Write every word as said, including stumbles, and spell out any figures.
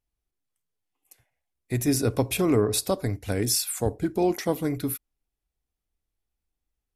It is a popular stopping place for people traveling to